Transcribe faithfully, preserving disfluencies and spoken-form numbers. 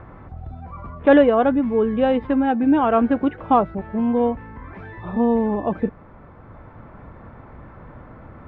चलो यार अभी बोल दिया इसे, मैं अभी मैं आराम से कुछ खा सकूंगा। हाँ आखिर